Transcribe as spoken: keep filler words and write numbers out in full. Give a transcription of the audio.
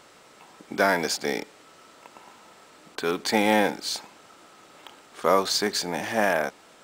Dynasty. Two tens. Four, six and a half.